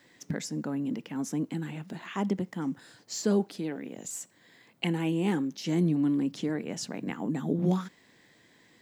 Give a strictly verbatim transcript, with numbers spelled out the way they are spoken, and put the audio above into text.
person going into counseling, and I have had to become so curious, and I am genuinely curious right now. Now, why?